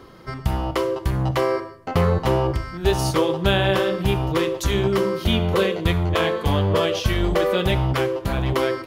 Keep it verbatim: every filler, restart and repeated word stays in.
This old man, he played too. He played knick-knack on my shoe with a knick-knack.